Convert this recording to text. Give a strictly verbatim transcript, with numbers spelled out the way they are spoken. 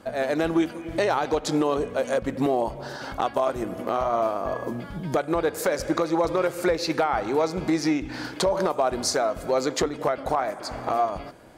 And then we, yeah, I got to know a, a bit more about him, uh, but not at first, because he was not a flashy guy. He wasn't busy talking about himself. He was actually quite quiet. Uh,